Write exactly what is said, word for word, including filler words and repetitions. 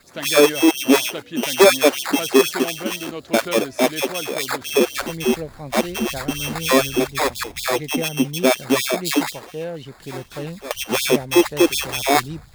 C'est un gagneur. Alors, ce tapis est un gagneur. Parce que c'est l'emblème de notre club et c'est l'étoile qui est au-dessus. Le premier club français, ça a ramené le Ligue des Champions. J'étais à Munich avec tous les supporters, j'ai pris le train, j'ai pris à Marseille, c'était la folie.